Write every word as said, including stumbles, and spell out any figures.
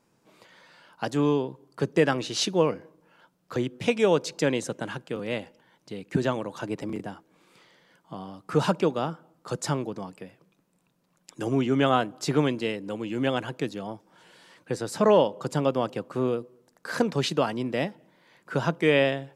아주 그때 당시 시골 거의 폐교 직전에 있었던 학교에 이제 교장으로 가게 됩니다. 어, 그 학교가 거창고등학교예요. 너무 유명한, 지금은 이제 너무 유명한 학교죠. 그래서 서로 거창고등학교, 그 큰 도시도 아닌데 그 학교에